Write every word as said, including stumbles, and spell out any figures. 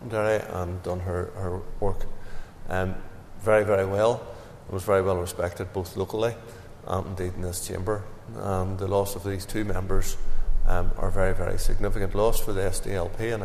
Derry and done her, her work um, very, very well. It was very well respected both locally and indeed in this chamber. And the loss of these two members um, are a very, very significant loss for the S D L P. And